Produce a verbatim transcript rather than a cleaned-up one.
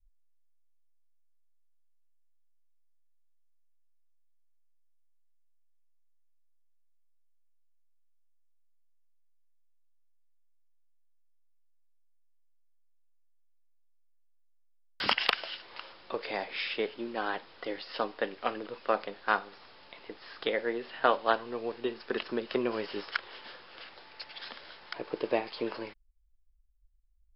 Okay, I shit you not, there's something under the fucking house, and it's scary as hell. I don't know what it is, but it's making noises. I put the vacuum cleaner.